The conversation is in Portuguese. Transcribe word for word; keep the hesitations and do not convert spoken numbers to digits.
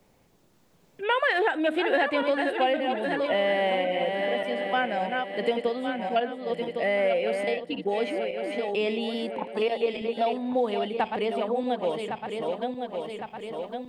Não, mas eu já, meu filho, eu já tenho todos os spoilers do Luffy. É, não preciso mais não. Eu tenho todos os spoilers do Luffy. É, eu sei que Gojo, ele tá preso, ele não morreu, ele tá preso em algum negócio. Ele tá preso em algum negócio.